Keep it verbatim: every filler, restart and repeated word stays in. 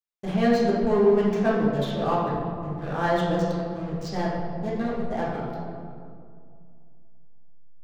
The hands of the poor woman trembled as she offered, and her eyes rested on its saddle, yet not with effort.